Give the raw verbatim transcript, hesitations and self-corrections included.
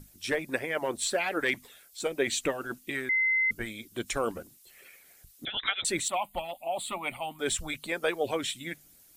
Jaden Ham on Saturday. Sunday starter is to be determined. Middle Tennessee softball also at home this weekend. They will host U